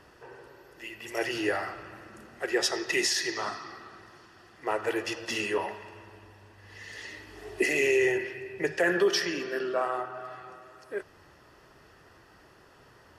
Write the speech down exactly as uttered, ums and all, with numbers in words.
di, di Maria, Maria Santissima, Madre di Dio, e mettendoci nella